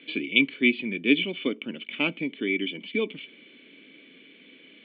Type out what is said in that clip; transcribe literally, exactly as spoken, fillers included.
increasing the digital footprint of content creators and field professionals